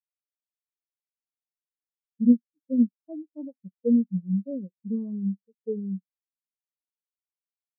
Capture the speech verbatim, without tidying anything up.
우리 조금 서로서로 걱정이 되는데 그런 조금